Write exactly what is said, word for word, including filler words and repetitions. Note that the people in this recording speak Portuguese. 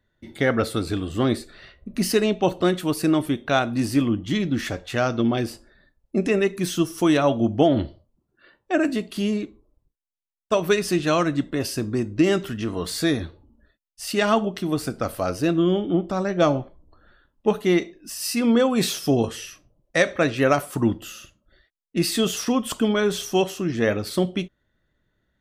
quebra suas ilusões e que seria importante você não ficar desiludido, chateado, mas entender que isso foi algo bom, era de que talvez seja a hora de perceber dentro de você se algo que você está fazendo não está legal. Porque se o meu esforço é para gerar frutos, e se os frutos que o meu esforço gera são pequenos,